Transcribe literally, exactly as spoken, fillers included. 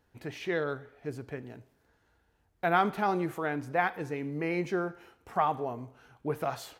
to share his opinion. And I'm telling you, friends, that is a major problem with us